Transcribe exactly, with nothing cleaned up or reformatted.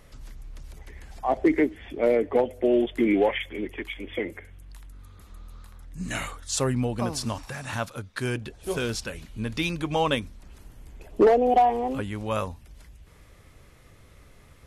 I think it's uh, golf balls being washed in the kitchen sink. No. Sorry, Morgan, oh. It's not that. Have a good sure. Thursday. Nadine, good morning. Morning, Ryan. Are you well?